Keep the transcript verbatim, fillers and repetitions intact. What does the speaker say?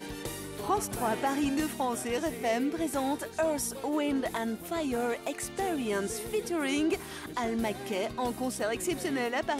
France trois Paris deux France et R F M présente Earth, Wind and Fire Experience featuring Al Mackay en concert exceptionnel à Paris.